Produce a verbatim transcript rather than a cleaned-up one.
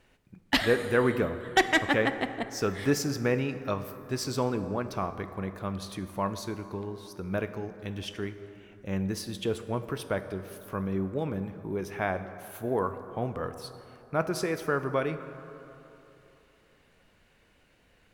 There, there we go. Okay. So this is many of, this is only one topic when it comes to pharmaceuticals, the medical industry. And this is just one perspective from a woman who has had four home births. Not to say it's for everybody.